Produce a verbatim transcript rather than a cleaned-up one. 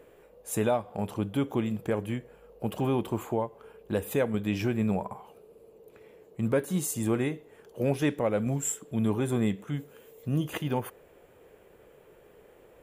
C'est là, entre deux collines perdues, qu'on trouvait autrefois la ferme des Genêts noirs. Une bâtisse isolée, rongée par la mousse où ne résonnait plus ni cri d'enfant,